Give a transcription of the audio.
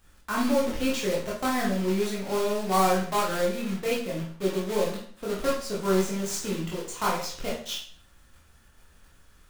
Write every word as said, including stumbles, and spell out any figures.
On board the Patriot, the firemen were using oil, lard, butter, and even bacon with the wood for the purpose of raising the steam to its highest pitch.